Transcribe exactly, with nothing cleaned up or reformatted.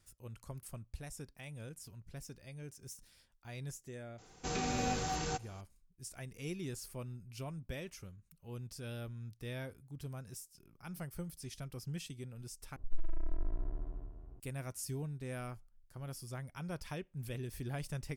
und kommt von Placid Angles. Und Placid Angles ist eines der, äh, ja, ist ein Alias von John Beltram. Und ähm, der gute Mann ist Anfang fünfzig, stammt aus Michigan und ist Teil der Generation der, kann man das so sagen, anderthalbten Welle vielleicht an Technologie